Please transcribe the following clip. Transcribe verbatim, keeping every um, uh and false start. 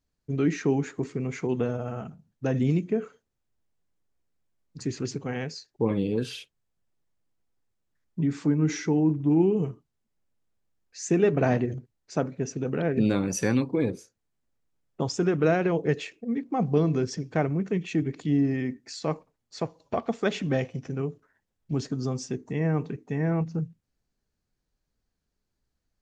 em dois shows que eu fui no show da, da Lineker. Não sei se você conhece. Conheço. E fui no show do Celebraria. Sabe o que é Celebraria? Não, esse aí eu não conheço. Então, Celebraria é, é tipo meio que uma banda, assim, cara, muito antiga, que, que só, só toca flashback, entendeu? Música dos anos setenta, oitenta.